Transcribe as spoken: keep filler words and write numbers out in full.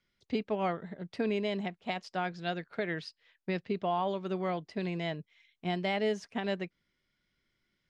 People are tuning in, have cats, dogs, and other critters. We have people all over the world tuning in. And that is kind of the